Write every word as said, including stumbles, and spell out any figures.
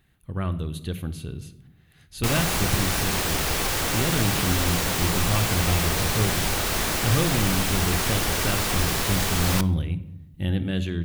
around those differences. So that's the three systems. The other instrument we've been talking about is the Hogan. The Hogan is a self-assessment instrument only, and it measures